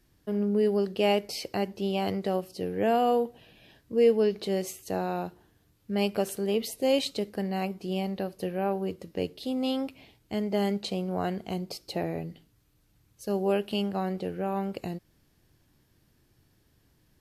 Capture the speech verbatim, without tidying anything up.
And we will get at the end of the row, we will just uh, make a slip stitch to connect the end of the row with the beginning, and then chain one and turn. So working on the wrong and